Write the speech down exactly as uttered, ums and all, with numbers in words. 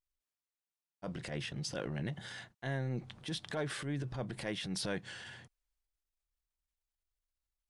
publications that are in it, and just go through the publication. So